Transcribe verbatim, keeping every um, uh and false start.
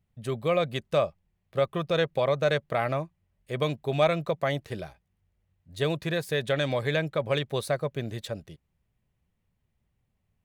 ଯୁଗଳ ଗୀତ ପ୍ରକୃତରେ ପରଦାରେ ପ୍ରାଣ ଏବଂ କୁମାରଙ୍କ ପାଇଁ ଥିଲା, ଯେଉଁଥିରେ ସେ ଜଣେ ମହିଳାଙ୍କ ଭଳି ପୋଷାକ ପିନ୍ଧିଛନ୍ତି ।